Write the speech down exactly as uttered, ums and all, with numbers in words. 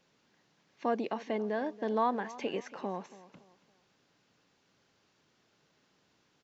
for the offender the law must take its course